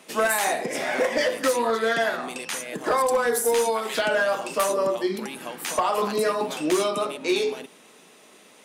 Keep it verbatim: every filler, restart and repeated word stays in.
Fried. It's going down. Conway Boys, shout out to Solo D. Follow me on Twitter, it.